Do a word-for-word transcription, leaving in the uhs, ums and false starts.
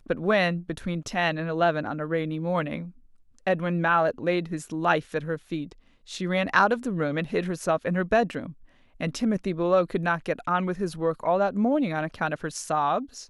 but when, between ten and eleven on a rainy morning, Edwin Mallett laid his life at her feet, she ran out of the room and hid herself in her bedroom, and Timothy below could not get on with his work all that morning on account of her sobs,